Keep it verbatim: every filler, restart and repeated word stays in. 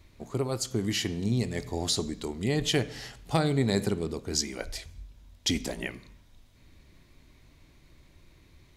U Hrvatskoj više nije neko osobito umijeće, pa ju ni ne treba dokazivati. Čitanjem.